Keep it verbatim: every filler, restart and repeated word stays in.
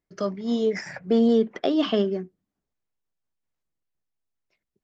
طبيخ، بيت، اي حاجة.